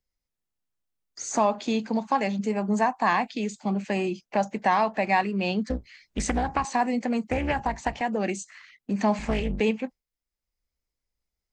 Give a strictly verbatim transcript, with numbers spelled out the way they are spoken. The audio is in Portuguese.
Só que, como eu falei, a gente teve alguns ataques quando foi para o hospital pegar alimento. E semana passada a gente também teve ataques saqueadores. Então foi bem